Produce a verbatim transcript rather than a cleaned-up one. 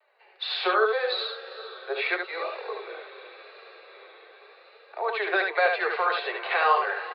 service that shook you up a little bit. I want you to think about your first encounter